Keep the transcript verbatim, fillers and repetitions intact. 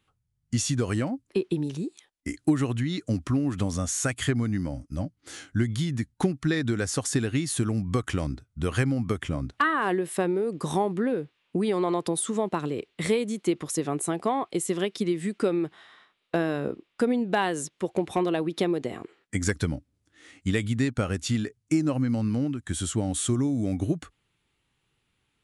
Ici Dorian. Et Émilie. Et aujourd'hui, on plonge dans un sacré monument, non? Le guide complet de la sorcellerie selon Buckland, de Raymond Buckland. Ah, le fameux Grand Bleu. Oui, on en entend souvent parler. Réédité pour ses vingt-cinq ans, et c'est vrai qu'il est vu comme, euh, comme une base pour comprendre la Wicca moderne. Exactement. Il a guidé, paraît-il, énormément de monde, que ce soit en solo ou en groupe.